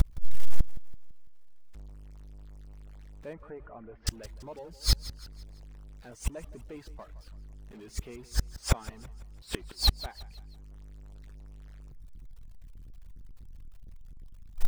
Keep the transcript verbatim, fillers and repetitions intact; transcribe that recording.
Then click on the Select Model and select the base part, in this case, Sign six back.